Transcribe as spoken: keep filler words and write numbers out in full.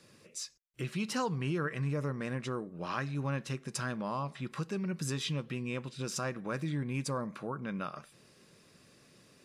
If you tell me or any other manager why you want to take the time off, you put them in a position of being able to decide whether your needs are important enough.